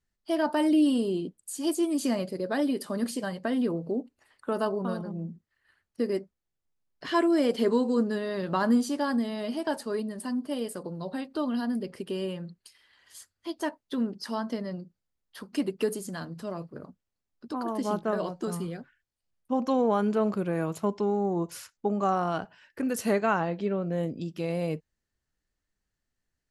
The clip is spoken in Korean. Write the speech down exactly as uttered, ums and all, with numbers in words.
해가 빨리, 해 지는 시간이 되게 빨리, 저녁 시간이 빨리 오고, 그러다 어, 보면은 되게 하루의 대부분을, 많은 시간을 해가 져 있는 상태에서 뭔가 활동을 하는데 그게 살짝 좀 저한테는 좋게 느껴지진 않더라고요. 아, 맞아, 똑같으신가요? 맞아. 어떠세요? 저도 완전 그래요. 저도 뭔가, 근데 제가 알기로는 이게